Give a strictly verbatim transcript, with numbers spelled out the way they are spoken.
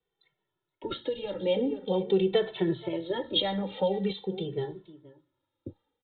Posteriorment l'autoritat francesa ja no fou discutida.